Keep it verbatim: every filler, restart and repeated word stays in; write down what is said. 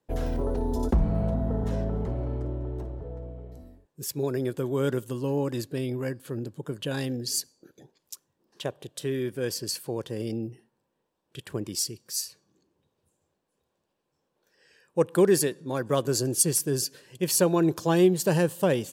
This morning of the word of the Lord is being read from the book of James, chapter two, verses fourteen to twenty-six. What good is it, my brothers and sisters, if someone claims to have faith